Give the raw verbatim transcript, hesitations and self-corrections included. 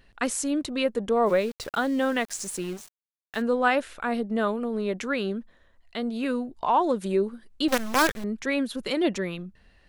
I seemed to be at the doorway to unknown ecstasies, and the life I had known only a dream, and you, all of you, even Martin, dreams within a dream.